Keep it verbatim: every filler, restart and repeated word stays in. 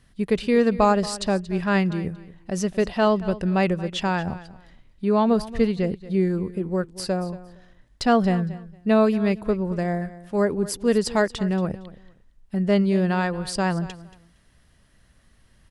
You could hear the bodice tug behind you, as if it held but the might of a child. You almost pitied it, you, it worked so. Tell him, no, you may quibble there, for it would split his heart to know it. And then you and I were silent.